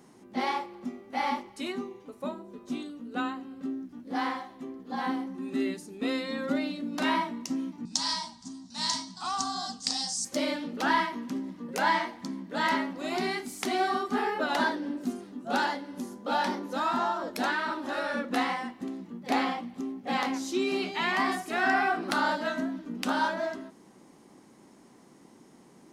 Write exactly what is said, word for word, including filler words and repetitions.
Back, back till the fourth of July. Lie, lie, Miss Mary Mac. Mac, Mac, all dressed in black, black, black with silver buttons, buttons, buttons all down her back, back, back. She asked her mother, mother.